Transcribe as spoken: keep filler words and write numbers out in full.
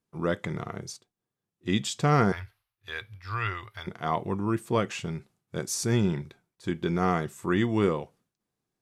recognized. Each time it drew an outward reflection that seemed to deny free will.